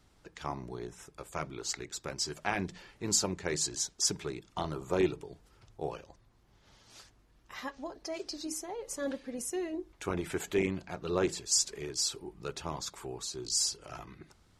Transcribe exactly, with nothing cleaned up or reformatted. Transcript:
that come with a fabulously expensive and, in some cases, simply unavailable oil. Ha- what date did you say? It sounded pretty soon. twenty fifteen at the latest is the task force's um,